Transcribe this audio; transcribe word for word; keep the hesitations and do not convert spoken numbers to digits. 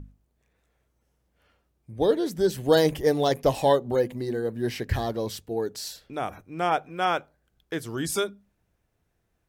Where does this rank in like the heartbreak meter of your Chicago sports? Not, not, not. It's recent.